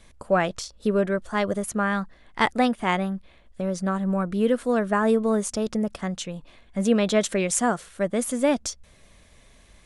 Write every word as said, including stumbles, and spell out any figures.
"Quite," he would reply with a smile, at length adding, "There is not a more beautiful or valuable estate in the country, as you may judge for yourself, for this is it."